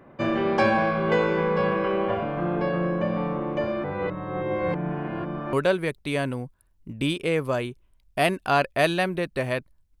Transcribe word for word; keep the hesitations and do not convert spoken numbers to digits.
nodal ਵਿਅਕਤੀਆਂ ਨੂੰ D A Y N R L M ਦੇ ਤਹਿਤ